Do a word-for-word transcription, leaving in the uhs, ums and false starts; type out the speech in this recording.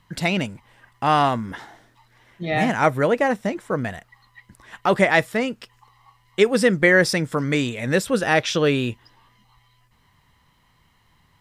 entertaining. Um, yeah. Man, I've really got to think for a minute. Okay, I think it was embarrassing for me, and this was actually